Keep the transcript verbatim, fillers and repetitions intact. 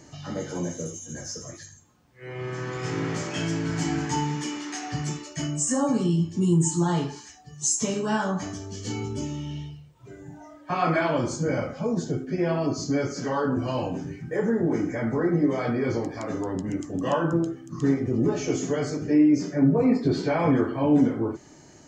I make one echo, and that's suffice. Zoe means life. Stay well. Hi, I'm Alan Smith, host of P. Allen Smith's Garden Home. Every week, I bring you ideas on how to grow a beautiful garden, create delicious recipes, and ways to style your home that reflect